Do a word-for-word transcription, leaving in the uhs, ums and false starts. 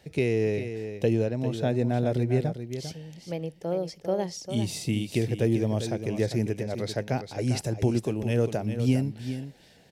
que te ayudaremos, te ayudaremos a llenar la Riviera. Sí, venid todos y todas. Y si quieres que te ayudemos a que el día siguiente tengas resaca, ahí está el público lunero también.